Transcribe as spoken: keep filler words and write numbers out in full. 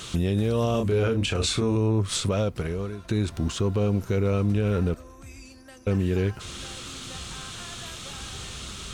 Měnila během času své priority způsobem, která mě ne míry